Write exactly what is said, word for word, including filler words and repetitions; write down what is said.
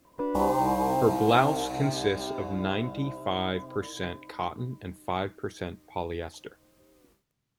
Her blouse consists of ninety-five percent cotton and five percent polyester.